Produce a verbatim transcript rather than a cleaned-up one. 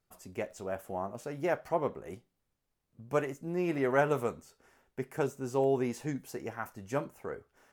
to get to F one? I'll say, yeah, probably. But it's nearly irrelevant because there's all these hoops that you have to jump through.